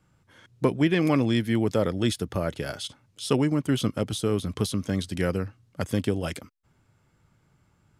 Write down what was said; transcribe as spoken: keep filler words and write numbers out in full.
But we didn't want to leave you without at least a podcast, so we went through some episodes and put some things together. I think you'll like them.